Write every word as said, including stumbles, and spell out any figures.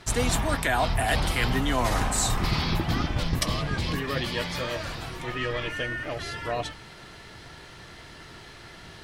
Stage workout at Camden Yards. Are you ready yet to reveal anything else, Ross?